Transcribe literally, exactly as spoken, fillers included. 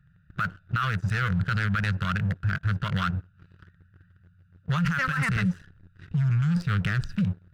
but now it's zero because everybody has bought it, has bought one. What happens, what happens is you lose your gas fee.